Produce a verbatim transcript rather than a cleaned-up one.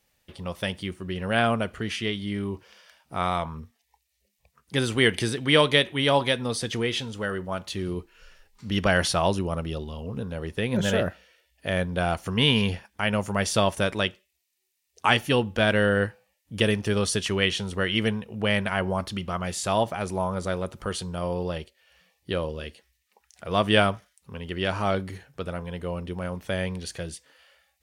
you know, thank you for being around. I appreciate you. Um, because it's weird because we all get we all get in those situations where we want to be by ourselves. We want to be alone and everything. And oh, then sure. it, and uh, for me, I know for myself that like I feel better getting through those situations where even when I want to be by myself, as long as I let the person know, like, yo, like, I love you. I'm going to give you a hug, but then I'm going to go and do my own thing just because